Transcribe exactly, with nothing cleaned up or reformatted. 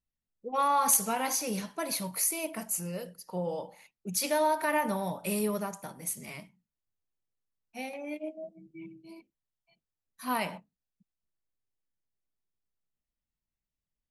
わあ、素晴らしい。やっぱり食生活、こう、内側からの栄養だったんですね。へえ。はい。